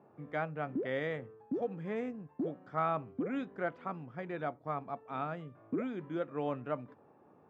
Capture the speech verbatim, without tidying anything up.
การรังแกข่มเหงคุกคามหรือกระทำให้ได้รับความอับอายหรือเดือดร้อนรำ